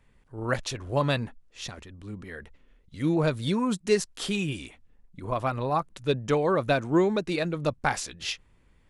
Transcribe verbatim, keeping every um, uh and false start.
"Wretched woman," shouted Bluebeard, "you have used this key. You have unlocked the door of that room at the end of the passage."